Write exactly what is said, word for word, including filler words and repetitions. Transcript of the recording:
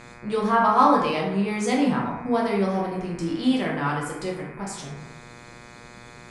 You'll have a holiday on New Year's anyhow. Whether you'll have anything to eat or not is a different question.